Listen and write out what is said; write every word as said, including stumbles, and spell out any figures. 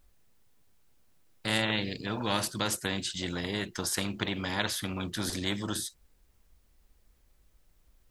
É, eu gosto bastante de ler, estou sempre imerso em muitos livros.